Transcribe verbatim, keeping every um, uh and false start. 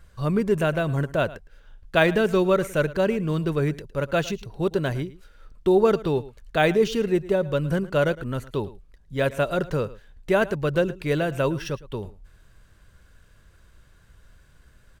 Hamidzada म्हणतात, कायदा जोवर सरकारी नोंदवहीत प्रकाशित होत नाही, तोवर तो कायदेशीररित्या बंधनकारक नसतो, याचा अर्थ त्यात बदल केला जाऊ शकतो.